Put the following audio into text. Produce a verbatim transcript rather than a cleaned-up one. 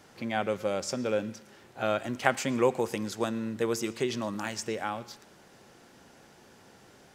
out of uh, Sunderland uh, and capturing local things when there was the occasional nice day out.